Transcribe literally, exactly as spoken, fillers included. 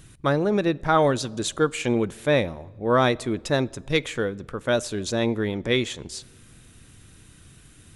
My limited powers of description would fail were I to attempt a picture of the professor's angry impatience.